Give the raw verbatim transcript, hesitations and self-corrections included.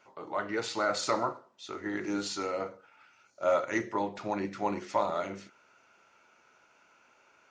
I guess last summer. So here it is, uh, uh, April twenty twenty-five.